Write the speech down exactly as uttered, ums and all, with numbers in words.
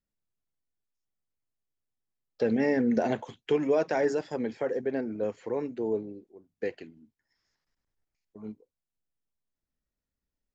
تمام. ده انا كنت طول الوقت عايز افهم الفرق بين الفرونت وال- والباك.